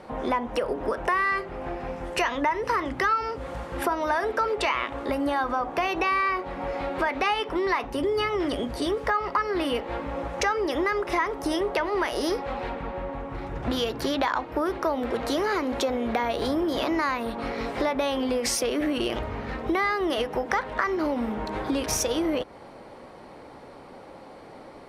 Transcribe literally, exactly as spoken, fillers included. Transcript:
làm chủ của ta. Trận đánh thành công, phần lớn công trạng là nhờ vào cây đa, và đây cũng là chứng nhân những chiến công oanh liệt trong những năm kháng chiến chống Mỹ. Địa chỉ đạo cuối cùng của chuyến hành trình đầy ý nghĩa này là đền liệt sĩ huyện, nơi an nghỉ của các anh hùng liệt sĩ huyện.